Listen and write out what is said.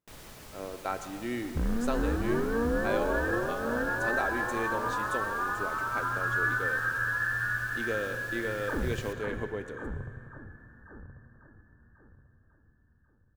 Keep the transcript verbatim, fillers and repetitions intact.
呃打击率、上垒率，还有呃长打率这些东西综合因素来去判断说一个一个一个一个球队会不会得分。